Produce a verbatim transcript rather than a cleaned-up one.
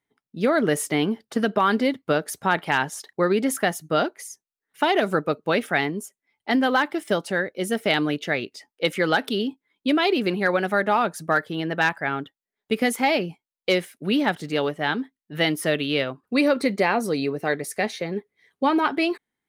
You're listening to the Bonded Books podcast, where we discuss books, fight over book boyfriends, and the lack of filter is a family trait. If you're lucky, you might even hear one of our dogs barking in the background. Because hey, if we have to deal with them, then so do you. We hope to dazzle you with our discussion while not being